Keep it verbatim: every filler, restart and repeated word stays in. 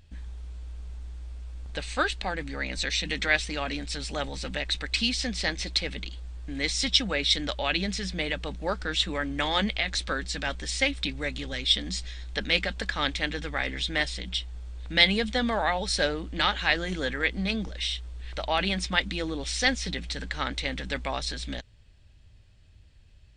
The first part of your answer should address the audience's levels of expertise and sensitivity. In this situation, the audience is made up of workers who are non-experts about the safety regulations that make up the content of the writer's message. Many of them are also not highly literate in English. The audience might be a little sensitive to the content of their boss's message.